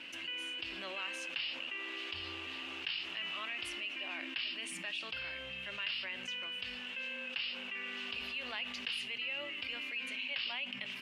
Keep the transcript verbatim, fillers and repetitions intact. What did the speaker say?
than the last one. I'm honored to make the art for this special card for my friend's profile. If you liked this video, feel free to hit like and